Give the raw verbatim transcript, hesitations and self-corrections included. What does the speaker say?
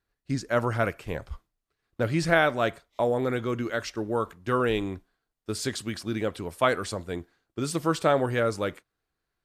he's ever had a camp. Now, he's had like, oh, I'm going to go do extra work during the six weeks leading up to a fight or something. But this is the first time where he has like